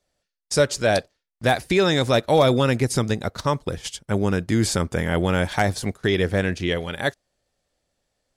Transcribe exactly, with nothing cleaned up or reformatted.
such that that feeling of like, oh, I want to get something accomplished. I want to do something. I want to have some creative energy. I want to act.